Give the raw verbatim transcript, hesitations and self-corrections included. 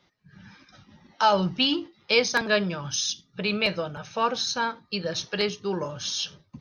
El vi és enganyós: primer dóna força i després dolors.